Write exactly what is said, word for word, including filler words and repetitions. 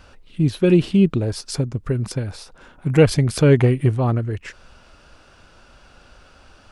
"He's very heedless," said the princess, addressing Sergey Ivanovich.